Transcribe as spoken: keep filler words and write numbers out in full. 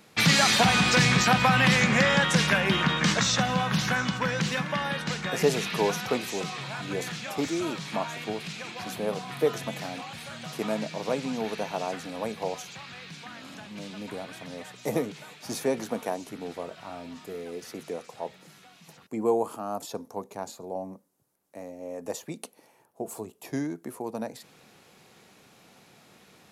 This is, of course, twenty-four years today, March the fourth, since Fergus McCann came in riding over the horizon on a white horse. Maybe that was something else. Anyway, since Fergus McCann came over and uh, saved our club, we will have some podcasts along uh, this week. Hopefully two before the next